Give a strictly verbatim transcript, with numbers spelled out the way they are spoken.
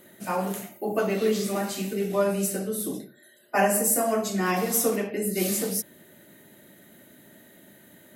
O Poder Legislativo de Boa Vista do Sul, para a sessão ordinária sobre a presidência do